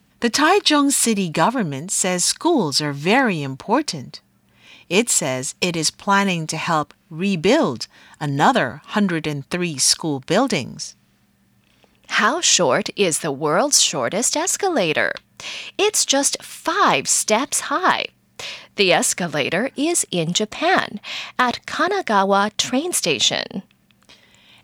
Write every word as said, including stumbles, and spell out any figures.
The Taichung city government says schools are very important. It says it is planning to help rebuild another one hundred three school buildings. How short is the world's shortest escalator? It's just five steps high. The escalator is in Japan, at Kanagawa train station.